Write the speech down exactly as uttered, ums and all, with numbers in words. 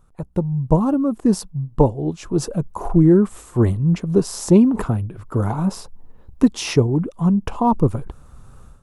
At the bottom of this bulge was a queer fringe of the same kind of grass that showed on top of it.